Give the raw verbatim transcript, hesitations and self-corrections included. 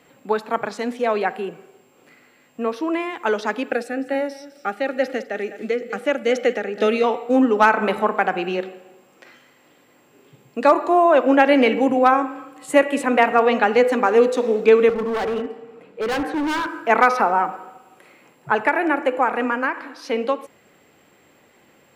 vuestra presencia hoy aquí. Nos une a los aquí presentes hacer de este, de, hacer de este territorio un lugar mejor para vivir. Gaurko egunaren helburua, zerk izan behar dauen galdetzen badeutxogu geure buruari, erantzuna erraza da. Alkarren arteko harremanak sendotzen